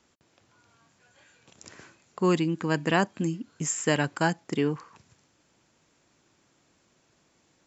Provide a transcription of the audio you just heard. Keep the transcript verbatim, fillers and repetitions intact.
корень квадратный из сорока трех